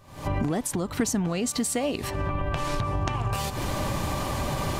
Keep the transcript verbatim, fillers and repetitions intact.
Let's look for some ways to save.